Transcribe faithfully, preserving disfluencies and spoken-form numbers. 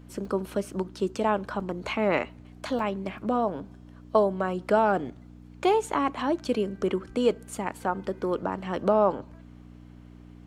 សង្គម Facebook ជាច្រើន comment ថាថ្លៃណាស់បង Oh my god គេស្អាតហើយច្រៀងពីរោះទៀតស័ក្តិសមទទួលបានហើយបង